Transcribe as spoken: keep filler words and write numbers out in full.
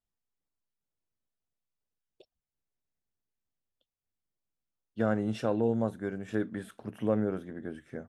Yani inşallah olmaz, görünüşe biz kurtulamıyoruz gibi gözüküyor.